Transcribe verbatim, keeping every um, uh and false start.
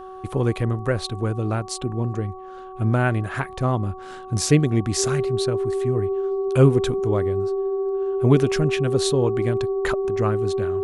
Before they came abreast of where the lad stood wondering, a man in hacked armour, and seemingly beside himself with fury, overtook the wagons, and with the truncheon of a sword began to cut the drivers down.